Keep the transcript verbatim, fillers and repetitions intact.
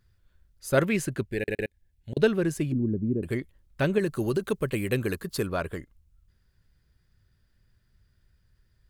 சர்வீஸுக்குப் பிறகு, முதல் வரிசையில் உள்ள வீரர்கள் தங்களுக்கு ஒதுக்கப்பட்ட இடங்களுக்குச் செல்வார்கள்.